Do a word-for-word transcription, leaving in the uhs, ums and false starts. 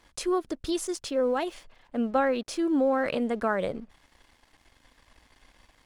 two of the pieces to your wife, and bury two more in the garden.